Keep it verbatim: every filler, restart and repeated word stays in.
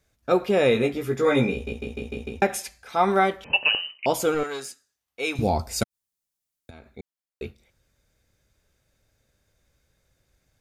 Okay, thank you for joining me. Next, Comrade, also known as AWOC.